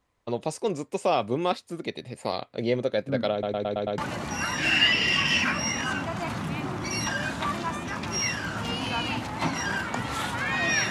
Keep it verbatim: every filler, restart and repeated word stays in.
あの、パソコンずっとさ、ぶん回し続けててさ、ゲームとかやってたから、うん、